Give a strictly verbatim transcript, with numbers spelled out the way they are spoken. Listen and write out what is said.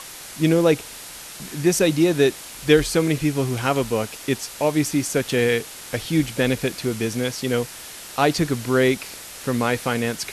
You know, like this idea that there's so many people who have a book, it's obviously such a, a huge benefit to a business. You know, I took a break from my finance